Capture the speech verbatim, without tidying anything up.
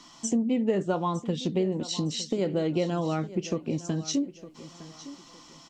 Şimdi bir dezavantajı benim için işte ya da genel olarak birçok insan için